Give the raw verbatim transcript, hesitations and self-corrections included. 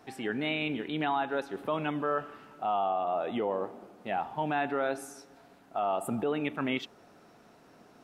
You see your name, your email address, your phone number, uh, your yeah, home address, uh, some billing information.